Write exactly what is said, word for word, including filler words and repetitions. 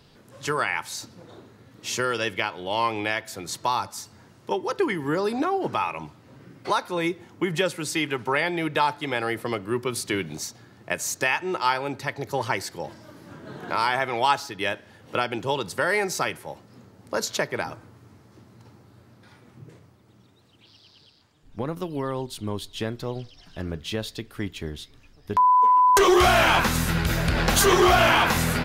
Giraffes. Sure, they've got long necks and spots, but what do we really know about them? Luckily, we've just received a brand new documentary from a group of students at Staten Island Technical High School. Now, I haven't watched it yet, but I've been told it's very insightful. Let's check it out. One of the world's most gentle and majestic creatures, the giraffe! Giraffe!